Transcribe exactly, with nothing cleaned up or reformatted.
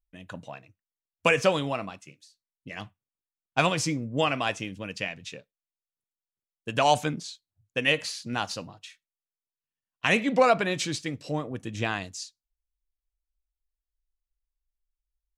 and complaining. But it's only one of my teams, you know? I've only seen one of my teams win a championship. The Dolphins, the Knicks, not so much. I think you brought up an interesting point with the Giants.